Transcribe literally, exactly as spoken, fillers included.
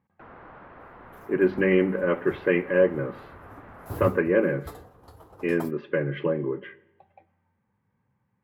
It is named after Saint Agnes, Santa Ynez, in the Spanish language.